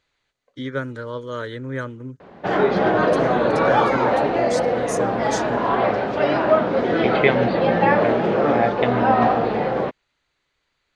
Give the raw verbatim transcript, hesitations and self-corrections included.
İyi ben de valla yeni uyandım. Artık erken oturdum işte bilgisayarın başına. Geç uyanmışsın. Erken uyandım.